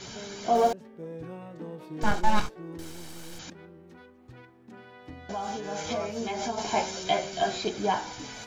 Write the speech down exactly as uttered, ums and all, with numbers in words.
todos while he was carrying metal kegs at a shipyard.